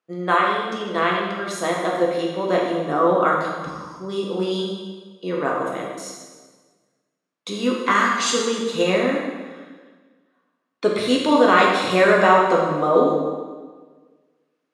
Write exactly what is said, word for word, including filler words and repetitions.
ninety-nine percent of the people that you know are completely irrelevant. Do you actually care? The people that I care about the most